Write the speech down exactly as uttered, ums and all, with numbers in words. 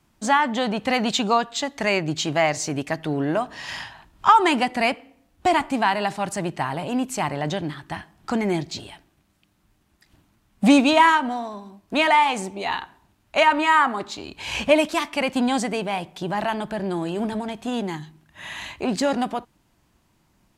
Dosaggio di tredici gocce, tredici versi di Catullo, omega tre per attivare la forza vitale e iniziare la giornata con energia. Viviamo, mia lesbia, e amiamoci, e le chiacchiere tignose dei vecchi varranno per noi una monetina. Il giorno pot-